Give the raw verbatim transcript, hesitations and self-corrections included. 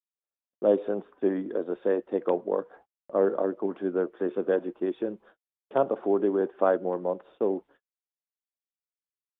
license to, as I say, take up work or, or go to their place of education, can't afford to wait five more months. So